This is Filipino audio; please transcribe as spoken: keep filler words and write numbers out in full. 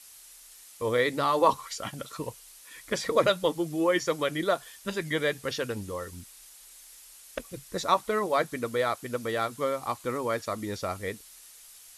Okey, naawa ako sa anak ko. Kasi walang mabubuhay sa Manila, tas nagre-rent pa siya ng dorm. Tas after a while, pinabaya pinabayaan ko, after a while, sabi niya sa'kin,